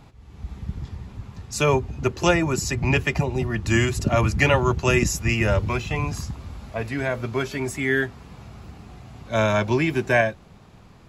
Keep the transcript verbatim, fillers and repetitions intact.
So the play was significantly reduced. I was gonna replace the uh, bushings. I do have the bushings here. Uh, I believe that that